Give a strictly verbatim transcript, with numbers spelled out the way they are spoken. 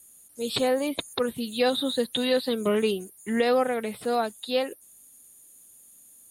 Michaelis prosiguió sus estudios en Berlín, luego regresó a Kiel.